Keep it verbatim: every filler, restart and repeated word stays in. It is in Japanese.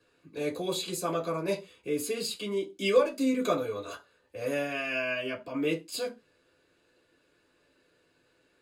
えー、公式様からね、えー、正式に言われているかのような、えー、やっぱめっちゃ、